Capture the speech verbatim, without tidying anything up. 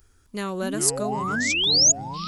Now let us go on.